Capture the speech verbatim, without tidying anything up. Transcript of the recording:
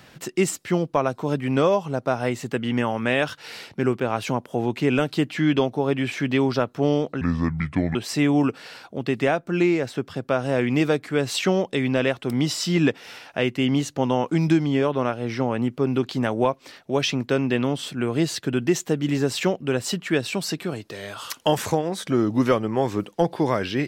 Espion par la Corée du Nord, l'appareil s'est abîmé en mer, mais l'opération a provoqué l'inquiétude en Corée du Sud et au Japon. Les habitants de Séoul ont été appelés à se préparer à une évacuation et une alerte au missile a été émise pendant une demi-heure dans la région Nippon d'Okinawa. Washington dénonce le risque de déstabilisation de la situation sécuritaire. En France, le gouvernement veut encourager